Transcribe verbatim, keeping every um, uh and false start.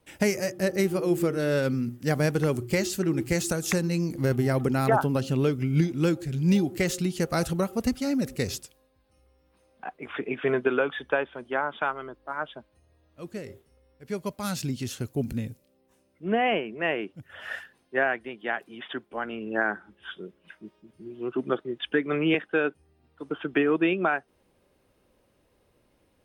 Hey, even over, uh, ja, we hebben het over kerst. We doen een kerstuitzending. We hebben jou benaderd ja. omdat je een leuk, leuk nieuw kerstliedje hebt uitgebracht. Wat heb jij met kerst? Ik vind, ik vind het de leukste tijd van het jaar samen met Pasen. Oké. Okay. Heb je ook al paasliedjes gecomponeerd? Nee, nee. Ja, ik denk, ja, Easter Bunny, ja. Het, het, het spreekt nog niet echt uh, tot de verbeelding, maar